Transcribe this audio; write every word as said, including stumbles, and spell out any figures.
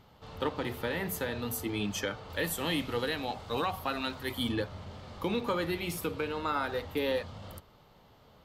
Troppa differenza e non si vince. Adesso noi proveremo, proverò a fare un'altra kill. Comunque avete visto bene o male che